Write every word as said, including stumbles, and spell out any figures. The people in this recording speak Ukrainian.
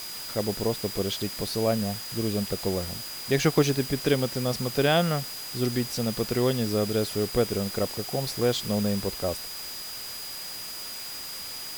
або просто перешліть посилання друзям та колегам. Якщо хочете підтримати нас матеріально, зробіть це на Патреоні за адресою patreon крапка com слеш ноунеймподкаст.